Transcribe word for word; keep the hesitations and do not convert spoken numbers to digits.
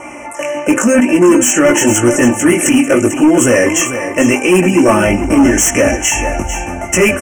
Include any obstructions within three feet of the pool's edge and the A B line in your sketch. Take